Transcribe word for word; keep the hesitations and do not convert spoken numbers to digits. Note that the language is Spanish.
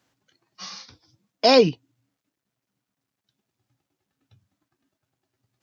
¡Ey!